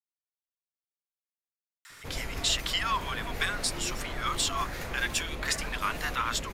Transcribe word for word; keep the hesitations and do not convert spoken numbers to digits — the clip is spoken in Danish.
Kevin Shakir og Oliver Berntsen, Sofie Ørts og redaktør Christine Randa, der har stået